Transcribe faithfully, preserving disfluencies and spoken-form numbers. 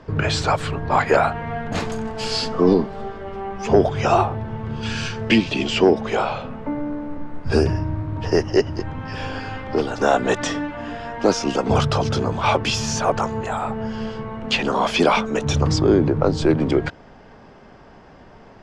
Estağfurullah ya. Oğlum, soğuk ya. Bildiğin soğuk ya. Ulan Ahmet, nasıl da mort oldun ama habis adam ya. Kenafir Ahmet nasıl öyle ben söyleyince...